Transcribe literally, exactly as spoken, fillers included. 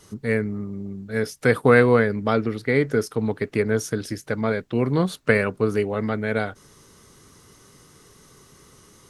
en este juego, en Baldur's Gate, es como que tienes el sistema de turnos, pero pues de igual manera